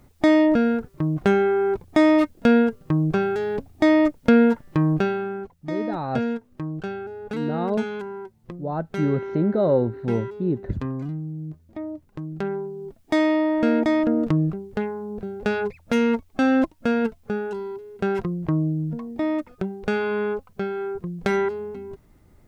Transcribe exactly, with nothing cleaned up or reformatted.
Let us know what you think of it.